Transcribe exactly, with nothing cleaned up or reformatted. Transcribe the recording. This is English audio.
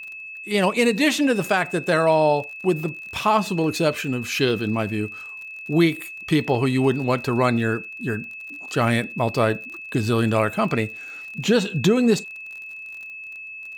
you know, in addition to the fact that they're all, with the possible exception of Shiv, in my view, weak people who you wouldn't want to run your your giant multi-gazillion dollar company, just doing this